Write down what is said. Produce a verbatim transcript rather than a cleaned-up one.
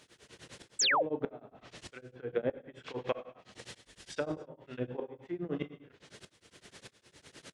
teologa, predseda episkopa, samo nekolicinu njih